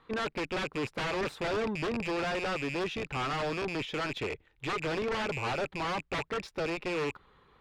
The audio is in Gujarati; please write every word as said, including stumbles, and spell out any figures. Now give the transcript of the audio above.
કેટલાક વિસ્તારો સ્વયં બિન જોડાયેલા વિદેશી થાણાઓનું મિશ્રણ છે, જે ઘણીવાર ભારતમાં પોકેટ્સ તરીકે ઓળખાય